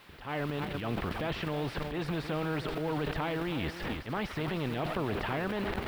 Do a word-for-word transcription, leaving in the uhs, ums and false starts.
Retirement, young professionals, business owners, or retirees. Am I saving enough for retirement?